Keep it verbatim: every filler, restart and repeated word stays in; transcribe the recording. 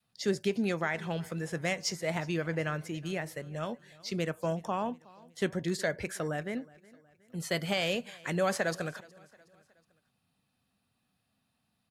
She was giving me a ride home from this event. She said, have you ever been on T V? I said, no. She made a phone call to the producer at Pix eleven and said, hey, I know I said I was going to come